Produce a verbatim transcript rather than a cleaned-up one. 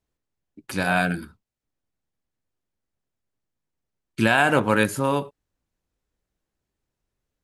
Claro, claro, por eso.